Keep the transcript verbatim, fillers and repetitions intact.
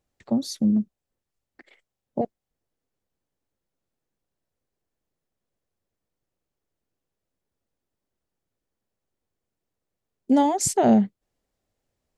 consumo. Nossa,